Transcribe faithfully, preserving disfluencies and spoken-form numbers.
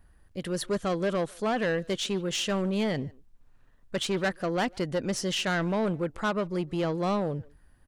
It was with a little flutter that she was shown in, but she recollected that Missus Charmont would probably be alone,